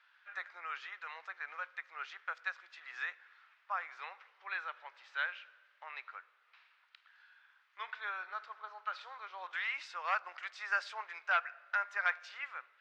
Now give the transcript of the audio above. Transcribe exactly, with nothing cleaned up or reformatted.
Technologie, de montrer que les nouvelles technologies peuvent être utilisées, par exemple, pour les apprentissages en école. Donc le, notre présentation d'aujourd'hui sera donc l'utilisation d'une table interactive